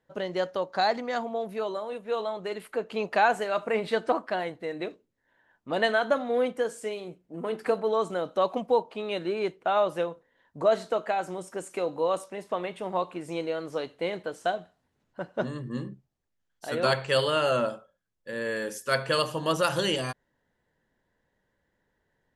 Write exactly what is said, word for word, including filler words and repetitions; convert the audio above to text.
aprender a tocar, ele me arrumou um violão e o violão dele fica aqui em casa, eu aprendi a tocar, entendeu? Mas não é nada muito assim, muito cabuloso, não. Eu toco um pouquinho ali e tal. Eu gosto de tocar as músicas que eu gosto, principalmente um rockzinho ali anos oitenta, sabe? Uhum. Você Aí dá eu. aquela, é, você dá aquela famosa arranhada.